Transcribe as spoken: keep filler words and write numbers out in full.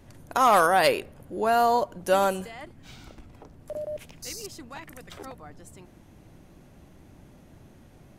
Alright, well done. He's dead? Maybe you should whack him with a crowbar just in...